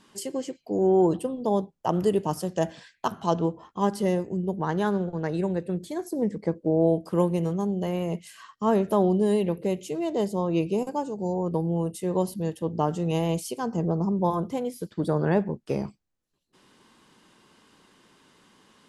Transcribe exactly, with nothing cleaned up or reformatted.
치고 싶고 좀 더 남들이 봤을 때 딱 봐도 아, 쟤 운동 많이 하는구나 이런 게 좀 티났으면 좋겠고 그러기는 한데 아, 일단 오늘 이렇게 취미에 대해서 얘기해가지고 너무 즐거웠으면 저 나중에 시간 되면 한번 테니스 도전을 해볼게요.